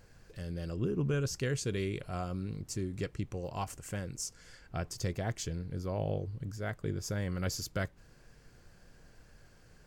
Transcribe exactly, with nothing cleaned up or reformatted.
and then a little bit of scarcity um, to get people off the fence uh, to take action is all exactly the same. And I suspect